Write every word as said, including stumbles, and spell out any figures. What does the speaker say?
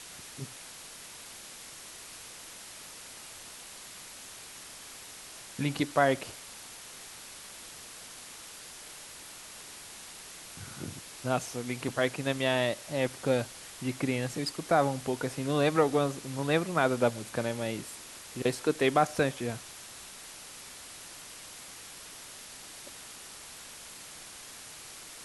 Link Park. Nossa, o Link Park na minha época de criança eu escutava um pouco assim, não lembro algumas, não lembro nada da música, né, mas já escutei bastante já.